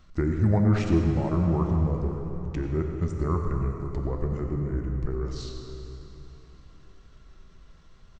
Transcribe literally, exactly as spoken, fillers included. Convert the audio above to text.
They who understood modern working leather gave it as their opinion that the weapon had been made in Paris.